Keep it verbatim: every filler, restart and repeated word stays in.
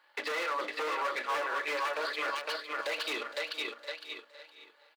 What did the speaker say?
Today, you're working hard. Thank you. Thank you. Thank you. Thank you.